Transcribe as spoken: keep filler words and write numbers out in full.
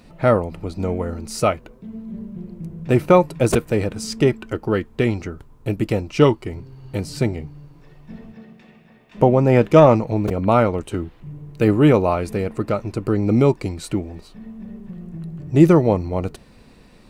Harold was nowhere in sight. They felt as if they had escaped a great danger and began joking and singing. But when they had gone only a mile or two, they realized they had forgotten to bring the milking stools. Neither one wanted to.